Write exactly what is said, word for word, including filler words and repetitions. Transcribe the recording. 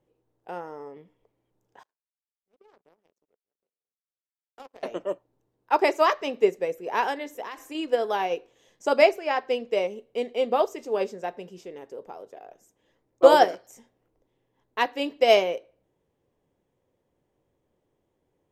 Um. Okay. Okay, so I think this basically. I understand. I see the like. So basically, I think that in, in both situations, I think he shouldn't have to apologize. But okay. I think that